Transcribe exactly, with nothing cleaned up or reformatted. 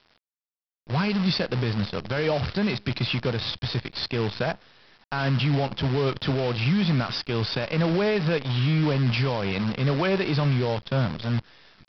Why did you set the business up? Very often it's because you've got a specific skill set and you want to work towards using that skill set in a way that you enjoy, in, in a way that is on your terms. And